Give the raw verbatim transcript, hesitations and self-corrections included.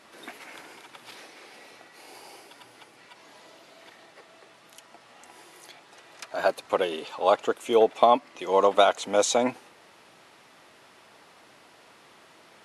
I had to put a electric fuel pump, the AutoVac's missing.